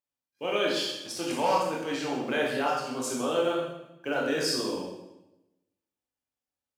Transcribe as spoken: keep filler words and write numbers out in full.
Boa noite, estou de volta depois de um breve ato de uma semana. Agradeço